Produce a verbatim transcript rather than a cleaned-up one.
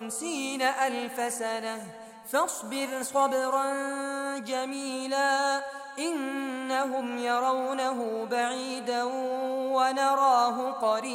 خمسين ألف سنة فاصبر صبرا جميلا إنهم يرونه بعيدا ونراه قريبا